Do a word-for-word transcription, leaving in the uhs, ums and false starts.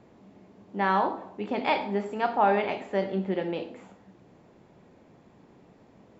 now we can add the Singaporean accent into the mix